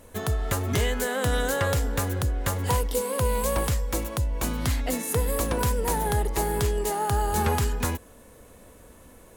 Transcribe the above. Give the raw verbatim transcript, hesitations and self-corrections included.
Menim agar izimman ardingda